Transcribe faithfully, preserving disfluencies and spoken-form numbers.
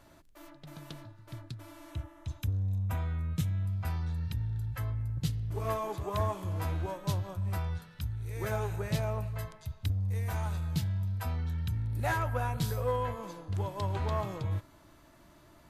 Whoa, whoa, whoa. Yeah. Well, well. Yeah. Now I know. Whoa, whoa.